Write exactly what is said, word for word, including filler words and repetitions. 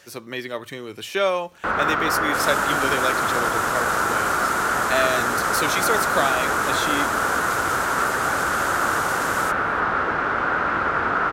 this amazing opportunity with the show, and they basically decide, even though they liked each other, to part ways. And so she starts crying as she